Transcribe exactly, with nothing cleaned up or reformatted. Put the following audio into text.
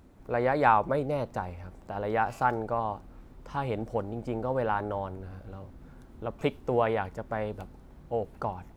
ระยะยาวไม่แน่ใจครับแต่ระยะสั้นก็ถ้าเห็นผลจริงๆก็เวลานอนนะเราเราพลิกตัวอยากจะไปแบบโอบกอด